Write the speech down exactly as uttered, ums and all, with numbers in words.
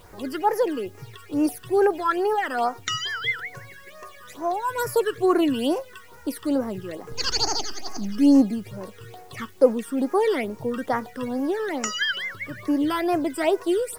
बुझिपारुछन्ती school बनिवार छह मास भी पूरीनी school भांगीगला दी दी थर छात भुसुड़ी पड़लानी कोड़ी कांथ भांगीगलानी पिला ने जाइकी